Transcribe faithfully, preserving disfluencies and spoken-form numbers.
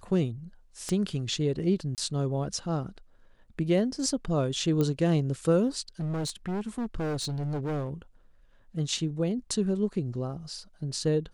Queen, thinking she had eaten Snow White's heart, began to suppose she was again the first and most beautiful person in the world, and she went to her looking-glass and said,